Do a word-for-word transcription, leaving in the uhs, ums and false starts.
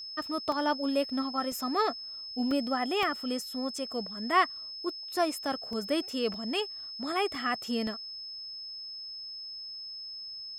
आफ्नो तलब उल्लेख नगरेसम्म उम्मेद्वारले आफूले सोचेको भन्दा उच्च स्तर खोज्दै थिए भन्ने मलाई थाहा थिएन।